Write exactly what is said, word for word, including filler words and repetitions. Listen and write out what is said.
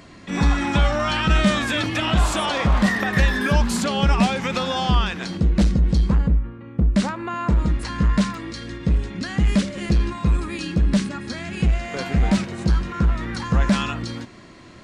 The runners, it does so, but then knocks on over the line. Perfect.